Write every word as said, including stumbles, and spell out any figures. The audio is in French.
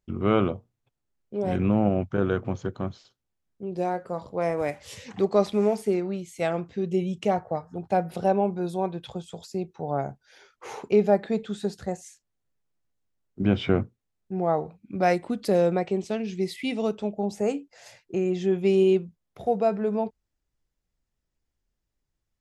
Voilà. Et Ouais, non, on perd les conséquences. d'accord, ouais, ouais. Donc en ce moment, c'est oui, c'est un peu délicat, quoi. Donc tu as vraiment besoin de te ressourcer pour euh, pff, évacuer tout ce stress. Bien sûr. Waouh. Bah écoute, euh, Mackenson, je vais suivre ton conseil et je vais probablement